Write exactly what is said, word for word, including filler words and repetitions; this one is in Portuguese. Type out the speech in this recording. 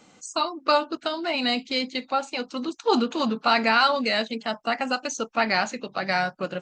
Só o banco também, né? Que, tipo assim, eu tudo, tudo, tudo. Pagar aluguel, a gente até casar a pessoa pagar, se for pagar para outra